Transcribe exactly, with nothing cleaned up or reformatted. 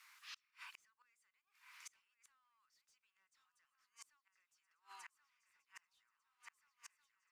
서부에서는 데이터 수집이나 저장, 분석까지도 가능하죠.